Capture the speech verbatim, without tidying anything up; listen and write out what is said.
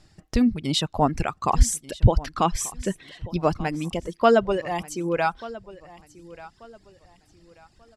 ugyanis a ContraCast podcast hívott meg minket egy kollaborációra.